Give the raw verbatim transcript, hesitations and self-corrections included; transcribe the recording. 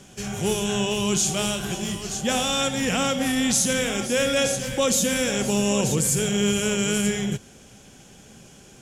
خوشبختی یعنی همیشه دلت باشه با حسین.